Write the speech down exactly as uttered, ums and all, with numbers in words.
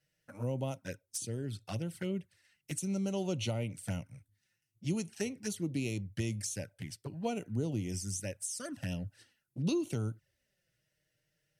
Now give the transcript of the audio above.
robot that serves other food, it's in the middle of a giant fountain. You would think this would be a big set piece, but what it really is is that somehow Luther